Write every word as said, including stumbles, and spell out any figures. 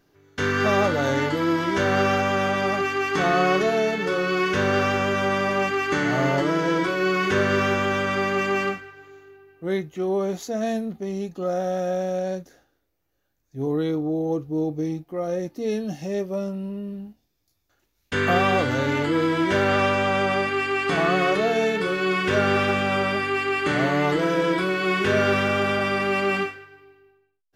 Rejoice and be glad, your reward will be great in heaven. Alleluia, alleluia, alleluia.